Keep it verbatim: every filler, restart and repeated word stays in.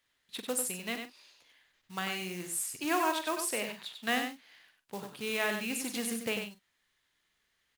Tipo assim, né? Mas, e eu acho que é o certo, né? Porque ali se dizem tem